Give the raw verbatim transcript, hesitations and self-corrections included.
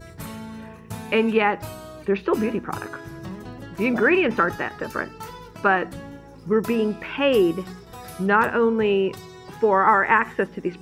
And yet, they're still beauty products. The ingredients aren't that different, but we're being paid not only for our access to these